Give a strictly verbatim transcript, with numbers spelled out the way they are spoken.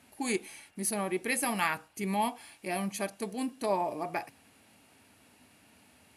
Qui mi sono ripresa un attimo e a un certo punto, vabbè,